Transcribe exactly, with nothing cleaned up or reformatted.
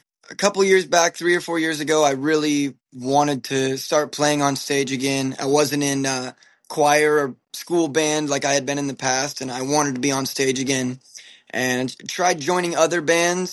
a couple years back, three or four years ago, I really wanted to start playing on stage again. I wasn't in uh, choir or school band like I had been in the past, and I wanted to be on stage again. And tried joining other bands.